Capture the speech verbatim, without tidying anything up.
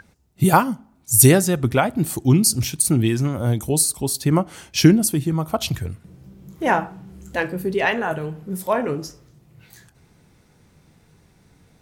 Ja, sehr, sehr begleitend für uns im Schützenwesen. Ein großes, großes Thema. Schön, dass wir hier mal quatschen können. Ja, danke für die Einladung. Wir freuen uns.